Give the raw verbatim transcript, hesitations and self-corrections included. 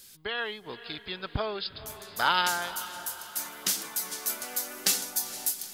Barry will keep you in the post. Bye.